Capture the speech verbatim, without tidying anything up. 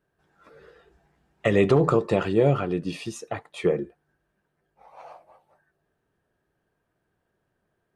Elle est donc antérieure à l'édifice actuel.